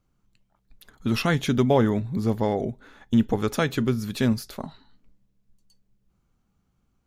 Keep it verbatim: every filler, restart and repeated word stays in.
"Ruszajcie do boju!" zawołał, "i nie powracajcie bez zwycięstwa!"